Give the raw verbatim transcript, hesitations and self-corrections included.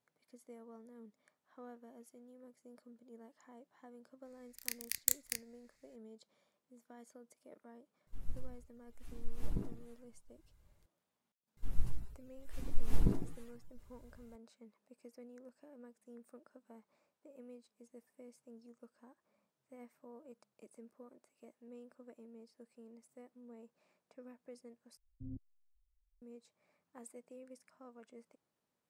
because they are well known. However, as a new magazine company like Hype, having cover lines, banners, streets and the main cover image is vital to get right, otherwise the magazine will look unrealistic. The main cover image is the most important convention, because when you look at a magazine front cover, the image is the first thing you look at. Therefore, it, it's important to get the main cover image looking in a certain way to represent us image. As the theorist Carl Rogers